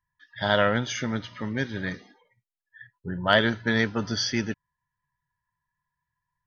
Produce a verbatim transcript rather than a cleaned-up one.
Had our instruments permitted it, we might have been able to see the